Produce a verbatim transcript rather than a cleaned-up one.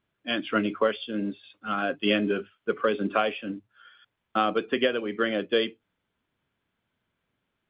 answer any questions uh, at the end of the presentation. Uh, but together we bring a deep